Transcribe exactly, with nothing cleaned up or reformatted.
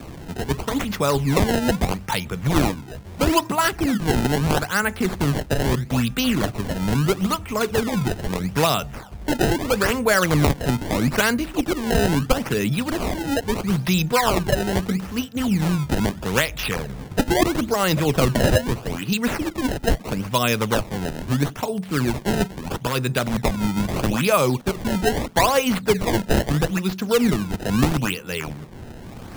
for the twenty twelve Money in the Bank pay-per-view. They were black and blue and had anarchist-inspired D B letters on them that looked like they were written in blood. He came to the ring wearing a Nazi coat, and if you didn't know any better, you would assume that this was D-Bry going in a completely new gimmick direction. According to Bryan's autobiography, he received instructions via the referee, who was told through his office by the W W E C E O that he despised the concept and that he was to remove it immediately.